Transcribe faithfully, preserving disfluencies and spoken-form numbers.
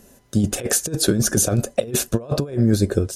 die Texte zu insgesamt elf Broadway-Musicals.